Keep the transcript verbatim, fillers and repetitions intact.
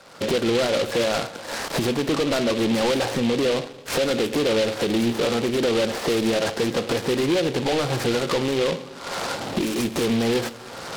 En cualquier lugar, o sea, si yo te estoy contando que mi abuela se murió, yo no te quiero ver feliz o no te quiero ver seria respecto, preferiría que te pongas a llorar conmigo y, y que me des